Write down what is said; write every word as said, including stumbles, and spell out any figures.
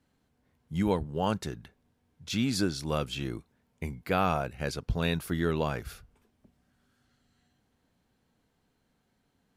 You are wanted. Jesus loves you, and God has a plan for your life.